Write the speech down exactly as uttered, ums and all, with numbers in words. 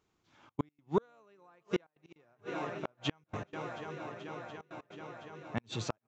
We really like the idea of jump, jump, jump, jump, jump, jump, jump, and it's just like,